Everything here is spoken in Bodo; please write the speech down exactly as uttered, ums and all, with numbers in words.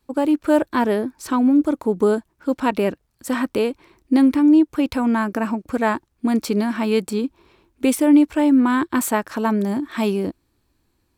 सावगारिफोर आरो सावमुंफोरखौबो होफादेर जाहाते नोंथांनि फैथावना ग्राहकफोरा मोनथिनो हायो दि बेसोरनिफ्राय मा आसा खालामनो हायो।